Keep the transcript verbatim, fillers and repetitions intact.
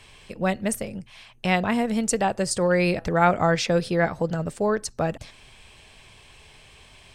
It went missing. And I have hinted at the story throughout our show here at Hold Down the Fort, but